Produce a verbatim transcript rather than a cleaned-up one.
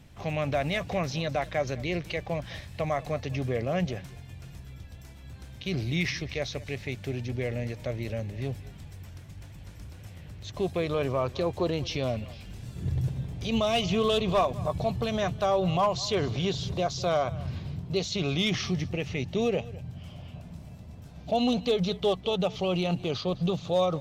comandar nem a cozinha da casa dele, quer tomar conta de Uberlândia? Que lixo que essa prefeitura de Uberlândia tá virando, viu? Desculpa aí, Lorival, aqui é o corintiano. E mais, viu, Lorival, para complementar o mau serviço dessa, desse lixo de prefeitura, como interditou toda a Floriano Peixoto do fórum,